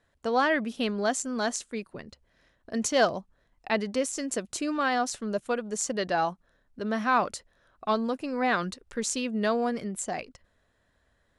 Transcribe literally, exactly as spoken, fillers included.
The latter became less and less frequent, until, at a distance of two miles from the foot of the citadel, the mahout, on looking round, perceived no one in sight.